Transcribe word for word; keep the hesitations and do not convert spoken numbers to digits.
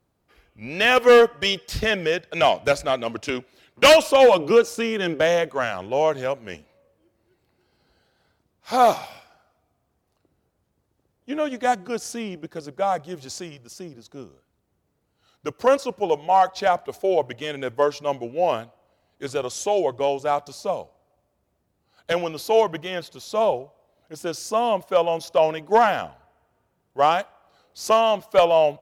Never be timid. No, that's not number two. Don't sow a good seed in bad ground. Lord, help me. You know you got good seed because if God gives you seed, the seed is good. The principle of Mark chapter four, beginning at verse number one, is that a sower goes out to sow. And when the sower begins to sow, it says some fell on stony ground, right? Some fell on